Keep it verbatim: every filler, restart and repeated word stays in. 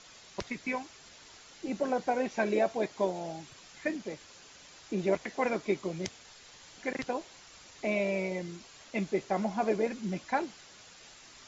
posición y por la tarde salía pues con gente. Y yo recuerdo que con este secreto eh, empezamos a beber mezcal.